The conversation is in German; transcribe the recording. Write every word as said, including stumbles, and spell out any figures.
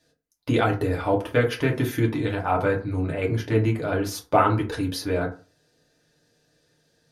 Die alte Hauptwerkstätte führte ihre Arbeiten nun eigenständig als Bahnbetriebswerk.